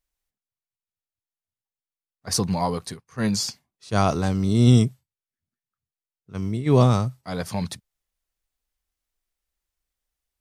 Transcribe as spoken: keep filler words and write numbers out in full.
I sold my artwork to a prince. Shout out Lami. Lamiwa. I left home to